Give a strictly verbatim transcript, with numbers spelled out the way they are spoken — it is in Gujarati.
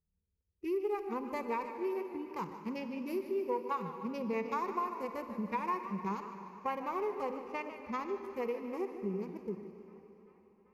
તીવ્ર આંતરરાષ્ટ્રીય ટીકા અને વિદેશી રોકાણ અને વેપારમાં સતત ઘટાડા થતા પરમાણુ પરીક્ષણ સ્થાનિક સ્તરે લોકપ્રિય હતું.